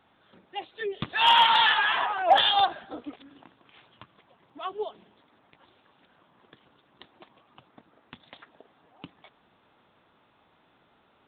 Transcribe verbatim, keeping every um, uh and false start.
Let's do it! Ah! Round one.